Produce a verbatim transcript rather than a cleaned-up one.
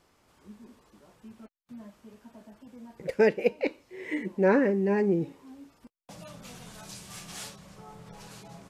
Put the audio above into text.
どれな、何